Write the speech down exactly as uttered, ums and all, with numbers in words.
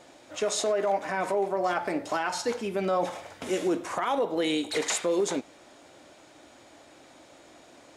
just so I don't have overlapping plastic, even though it would probably expose and